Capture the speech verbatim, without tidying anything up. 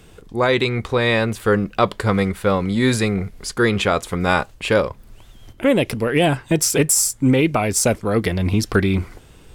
lighting plans for an upcoming film using screenshots from that show. I mean, that could work. Yeah, it's it's made by Seth Rogen, and he's pretty